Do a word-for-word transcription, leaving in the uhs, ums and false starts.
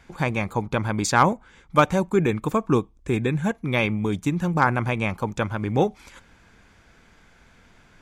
hai nghìn không trăm hai mươi sáu và theo quy định của pháp luật thì đến hết ngày mười chín tháng ba năm hai nghìn không trăm hai mươi mốt,